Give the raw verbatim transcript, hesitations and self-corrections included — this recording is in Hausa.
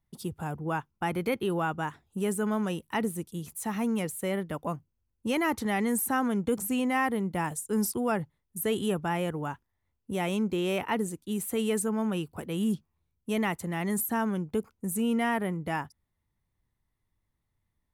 ke faruwa ba da daɗewa ba ya zama mai arziki ta hanyar sayar da ƙwan. Yana tunanin samun duk zinarin da tsuntsuwar zai iya bayarwa. Yayin da ya yi arziki sai ya zama mai kwaɗayi. Yana tunanin samun duk zinarin da